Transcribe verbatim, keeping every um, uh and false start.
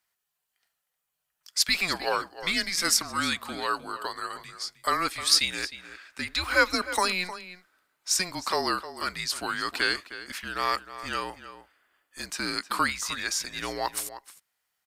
Speaking of art, MeUndies has some really cool artwork on their undies. I don't know if you've seen it. They do have their plain single color undies for you, okay? If you're not, you know, into craziness and you don't want